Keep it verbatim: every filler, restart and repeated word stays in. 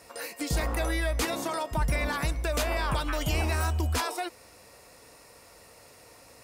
Dicen que vives bien solo pa' que la gente vea. Cuando llegas a tu casa